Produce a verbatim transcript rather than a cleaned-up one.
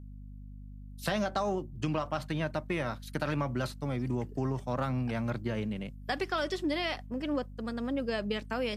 Saya nggak tahu jumlah pastinya, tapi ya sekitar lima belas atau maybe dua puluh orang yang ngerjain ini. Tapi kalau itu sebenarnya mungkin buat teman-teman juga biar tahu ya,